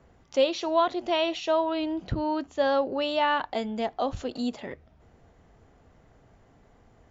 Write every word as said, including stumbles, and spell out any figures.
This wanted showing to the wearer and of eater.